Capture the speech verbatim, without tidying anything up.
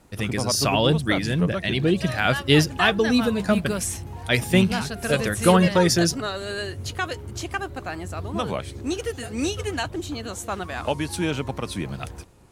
I think is a solid reason that anybody could have is I believe in the company. I think that they're going places. Ciekawe, ciekawe pytanie zadał. No właśnie. Nigdy, nigdy nad tym się nie zastanawiałem. Obiecuję, że popracujemy nad tym.